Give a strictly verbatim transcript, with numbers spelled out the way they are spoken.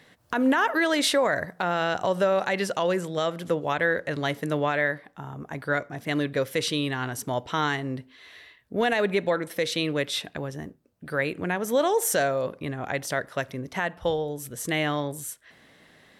I'm not really sure, uh, although I just always loved the water and life in the water. Um, I grew up, my family would go fishing on a small pond. When I would get bored with fishing, which I wasn't great when I was little, so, you know, I'd start collecting the tadpoles, the snails.